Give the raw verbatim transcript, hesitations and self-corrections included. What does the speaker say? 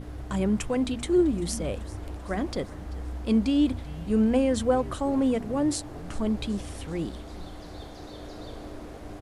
I am twenty-two, you say. Granted. Indeed, you may as well call me at once twenty-three.